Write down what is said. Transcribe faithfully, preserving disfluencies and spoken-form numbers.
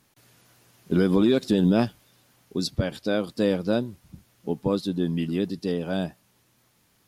Il évolue actuellement au Sparta Rotterdam au poste de milieu de terrain.